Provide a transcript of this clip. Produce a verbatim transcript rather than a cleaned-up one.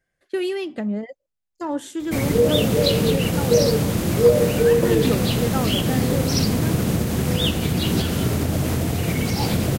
就因为感觉教师这个东西，它有一些道德，有一些道德，但是又不一样。